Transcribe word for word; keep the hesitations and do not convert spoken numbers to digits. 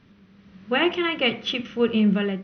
Where can I get cheap food in Valletta?